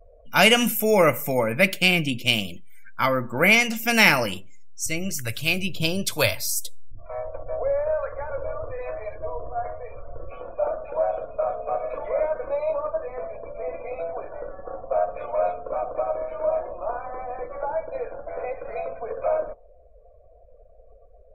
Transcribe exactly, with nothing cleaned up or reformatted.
Item four of four, the Candy Cane. Our grand finale sings the Candy Cane Twist.